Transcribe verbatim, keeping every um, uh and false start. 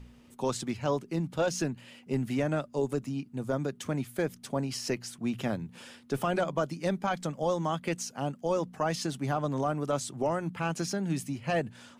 of course, to be held in person in Vienna over the November twenty-fifth, twenty-sixth weekend. To find out about the impact on oil markets and oil prices, we have on the line with us Warren Patterson, who's the head